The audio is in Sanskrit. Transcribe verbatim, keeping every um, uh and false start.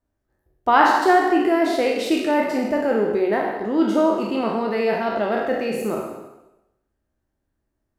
पाश्चात्तिक शैक्षिक चिन्तकरूपेण रूझो इति महोदयः प्रवर्तते स्म।